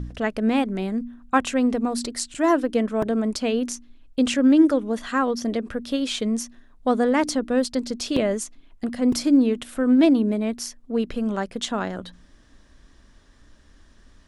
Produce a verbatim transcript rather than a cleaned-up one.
like a madman, uttering the most extravagant rhodomontades, intermingled with howls and imprecations, while the latter burst into tears and continued for many minutes weeping like a child.